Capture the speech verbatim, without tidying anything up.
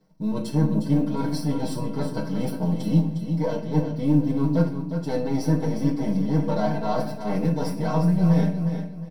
مجھے booking clerk سے یہ سن کر تکلیف پہنچی کہ اگلے تین دنوں تک چنئی سے دہلی کے لیے براہ راست ٹرینیں دستیاب نہیں ہیں۔